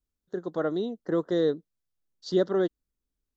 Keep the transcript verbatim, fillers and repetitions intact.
Eléctrico para mí, creo que sí aprovecho